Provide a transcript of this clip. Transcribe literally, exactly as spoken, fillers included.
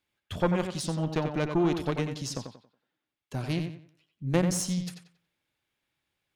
trois murs qui sont montés en placo et trois gaines qui sortent. T'arrives, même si